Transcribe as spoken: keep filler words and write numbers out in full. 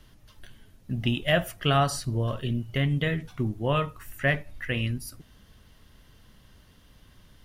The F-class were intended to work freight trains.